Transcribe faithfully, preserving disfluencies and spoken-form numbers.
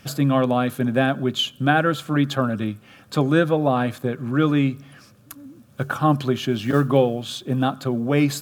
investing our life into that which matters for eternity, to live a life that really accomplishes your goals and not to waste